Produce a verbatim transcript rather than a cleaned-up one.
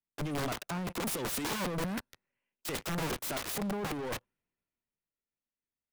nhưng mặt ai cũng xấu xí hơn đó. Trẻ con được dạy không nô đùa,